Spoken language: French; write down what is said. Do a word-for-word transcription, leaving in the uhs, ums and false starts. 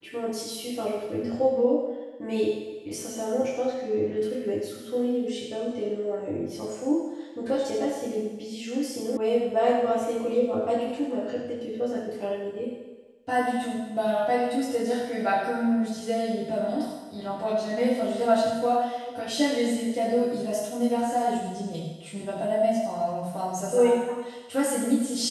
tu vois, en tissu, enfin, je le trouvais trop beau, mais sincèrement, je pense que le truc doit être sous ton lit ou je sais pas où tellement, heu, il s'en fout. Donc toi, je sais pas si les bijoux sinon ouais, bagues, bracelets, colliers, moi pas du tout, mais après peut-être que toi ça peut te faire une idée? Pas du tout. Bah, alors pas du tout, c'est-à-dire que, bah, comme je disais, il est pas montre, il en porte jamais. Enfin, je veux dire, à chaque fois, quand je cherche des cadeaux, il va se tourner vers ça et je lui dis: «Mais tu ne vas pas la mettre, enfin enfin, ça sert à rien». Oui. Tu vois, c'est limite si